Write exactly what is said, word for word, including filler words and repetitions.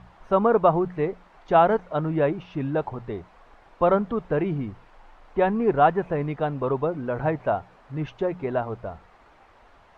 समरबाहूचे चारच अनुयायी शिल्लक होते, परंतु तरीही त्यांनी राजसैनिकांबरोबर लढायचा निश्चय केला होता.